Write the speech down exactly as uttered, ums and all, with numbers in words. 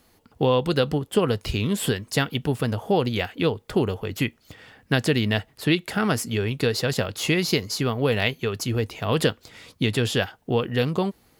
我不得不做了停损，将一部分的获利啊又吐了回去。那这里呢 Three Commas 有一个小小缺陷，希望未来有机会调整，也就是啊我人工